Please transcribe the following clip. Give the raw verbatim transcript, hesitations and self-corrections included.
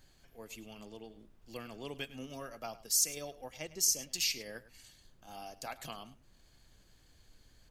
or if you want to little learn a little bit more about the sale, or head to scent to share dot com.